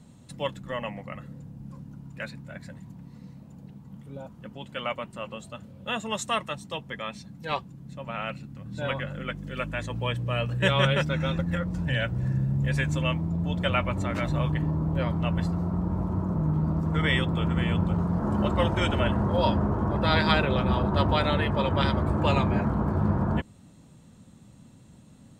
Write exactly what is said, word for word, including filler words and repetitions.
Sport Chrono mukana, käsittääkseni. Kyllä. Ja putken läpät saa tosta. No, sulla on start and stoppi kanssa. Joo. Se on vähän ärsyttävä. Sullakin yllä, yllättäen se on pois päältä. Joo, ei sitä kannata. ja, ja sit sulla on putken läpät saa kanssa auki. Joo. Napista. Hyviä juttuja, hyviä juttuja. Ootko ollut tyytyväinen? Oo. On tää ihan erilainen auto. Tää painaa niin paljon vähemmän kuin Panamera.